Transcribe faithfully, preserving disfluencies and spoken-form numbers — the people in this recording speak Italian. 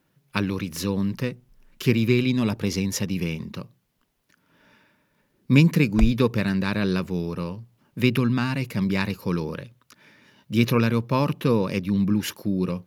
all'orizzonte, che rivelino la presenza di vento. Mentre guido per andare al lavoro, vedo il mare cambiare colore. Dietro l'aeroporto è di un blu scuro